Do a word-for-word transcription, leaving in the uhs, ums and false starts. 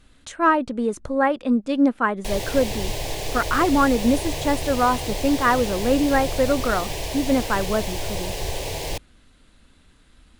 tried to be as polite and dignified as I could be, for I wanted Missus Chester Ross to think I was a ladylike little girl, even if I wasn't pretty.